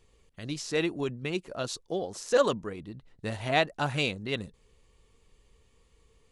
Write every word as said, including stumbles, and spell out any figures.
And he said it would make us all celebrated that had a hand in it.